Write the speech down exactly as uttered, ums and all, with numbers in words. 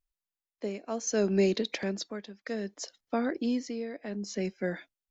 They also made transport of goods far easier and safer.